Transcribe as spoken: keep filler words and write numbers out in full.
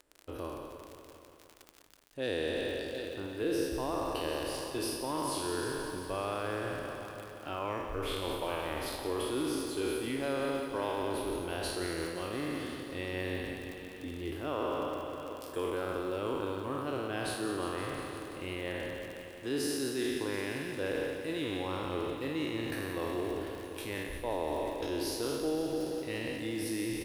Hey, this podcast is sponsored by our personal finance courses. So if you have problems with mastering your money and you need help, go down below and learn how to master money. And this is a plan that anyone of any income level can follow. It is simple and easy.